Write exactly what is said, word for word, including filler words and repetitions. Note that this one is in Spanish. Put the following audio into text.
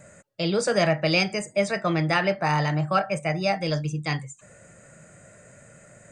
El uso de repelentes es recomendable para la mejor estadía de los visitantes.